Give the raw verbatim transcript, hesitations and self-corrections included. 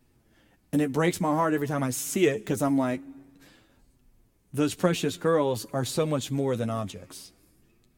And it breaks my heart every time I see it because I'm like, those precious girls are so much more than objects.